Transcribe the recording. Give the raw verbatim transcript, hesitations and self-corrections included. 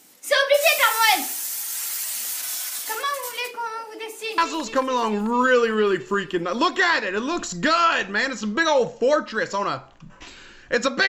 C'est obligé, Cameron. Comment vous voulez qu'on vous dessine? Castle's coming along really, really freaking. Look at it. It looks good, man. It's a big old fortress on a. It's a big.